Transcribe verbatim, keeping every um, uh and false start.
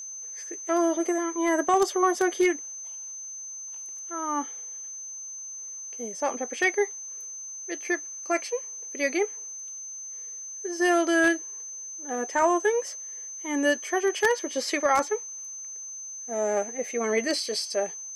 Oh, look at that. Yeah, the Bulbasaur one's so cute. Aw. Okay, Salt and Pepper Shaker. Red Trip Collection. Video game. Zelda uh, towel things. And the treasure chest, which is super awesome. Uh, if you want to read this, just uh,